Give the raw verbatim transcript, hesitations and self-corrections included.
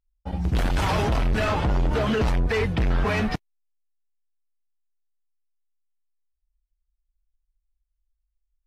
Oh no, don't stay different.